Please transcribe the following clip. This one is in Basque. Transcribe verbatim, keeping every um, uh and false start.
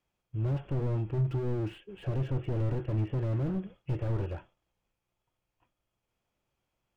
Mastodon puntu eus sare sozial horretan izena eman, eta aurrera.